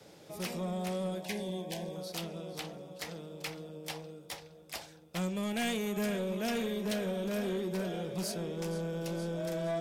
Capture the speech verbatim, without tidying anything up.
خاکی بسر اما نیده لیده لیده حسین